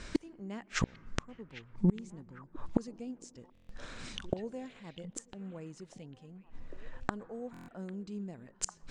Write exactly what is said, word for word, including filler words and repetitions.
think natural, probable, reasonable was against it. All their habits and ways of thinking, and all her own demerits,